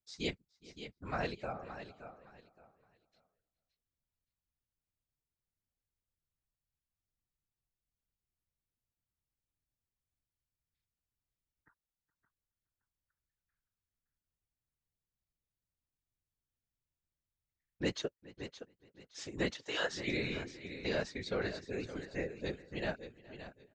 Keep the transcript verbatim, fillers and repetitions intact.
Siempre, siempre, más delicado, más delicado, más delicado. De hecho, de hecho, de hecho, sí, de hecho te iba a decir, te iba a decir sobre eso que dijiste. eh, Mira, mira,